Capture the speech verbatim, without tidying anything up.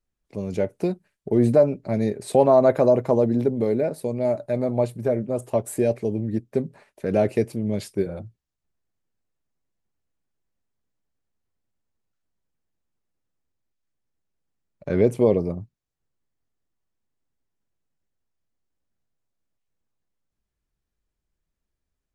kullanacaktı. O yüzden hani son ana kadar kalabildim böyle. Sonra hemen maç biter bitmez taksiye atladım gittim. Felaket bir maçtı ya. Evet bu arada.